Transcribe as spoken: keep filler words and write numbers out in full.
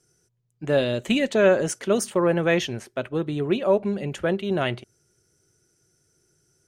The theatre is closed for renovations but will be reopen in twenty nineteen.